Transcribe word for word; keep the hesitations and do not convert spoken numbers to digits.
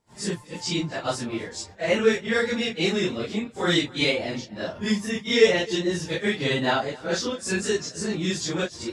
to fifteen thousand meters. And you're going to be mainly looking for a V eight engine though. The V eight engine is very good now, especially since it doesn't use too much